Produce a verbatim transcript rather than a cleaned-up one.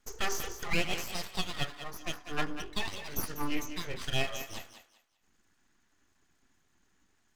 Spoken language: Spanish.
Está situada cerca de la costa atlántica en el suroeste de Francia.